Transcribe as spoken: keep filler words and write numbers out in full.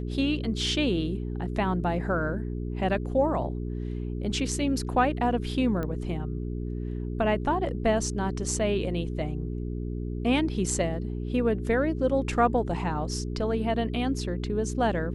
He and she, I found by her, had a quarrel, and she seems quite out of humor with him. But I thought it best not to say anything. And he said he would very little trouble the house till he had an answer to his letter